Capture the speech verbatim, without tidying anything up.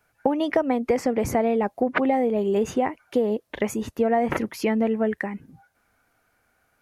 Únicamente sobresale la cúpula de la iglesia que, resistió la destrucción del volcán.